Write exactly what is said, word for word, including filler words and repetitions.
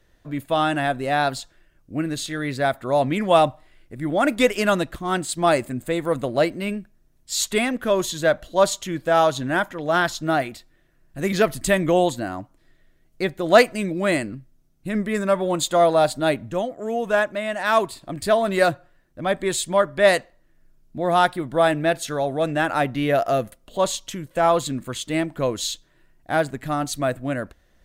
I'll be fine. I have the Avs winning the series after all. Meanwhile, if you want to get in on the Conn Smythe in favor of the Lightning, Stamkos is at plus two thousand. And after last night, I think he's up to ten goals now. If the Lightning win, him being the number one star last night, don't rule that man out. I'm telling you, that might be a smart bet. More hockey with Brian Metzer. I'll run that idea of plus two thousand for Stamkos as the Conn Smythe winner.